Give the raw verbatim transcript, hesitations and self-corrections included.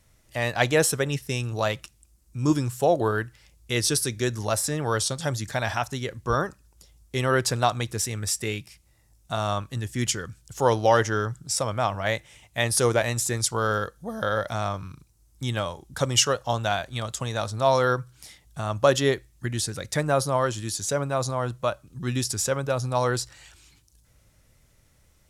And I guess if anything, like moving forward, it's just a good lesson where sometimes you kind of have to get burnt in order to not make the same mistake um, in the future for a larger sum amount, right? And so that instance where, where um, you know, coming short on that, you know, twenty thousand dollars um, budget, reduces like ten thousand dollars, reduced to seven thousand dollars, but reduced to seven thousand dollars.